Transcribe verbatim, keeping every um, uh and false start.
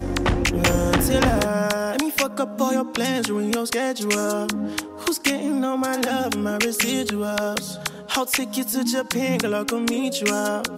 Until I, let me fuck up all your plans, ruin your schedule. Who's getting all my love and my residuals? I'll take you to Japan, girl, I'll go meet you out.